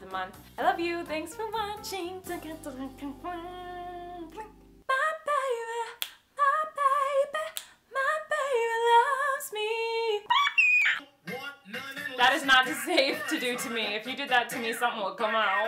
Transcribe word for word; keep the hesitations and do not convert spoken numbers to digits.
a month. I love you. Thanks for watching. Bye, baby. My baby. My baby loves me. That is not safe to do to me. If you did that to me, something will come out.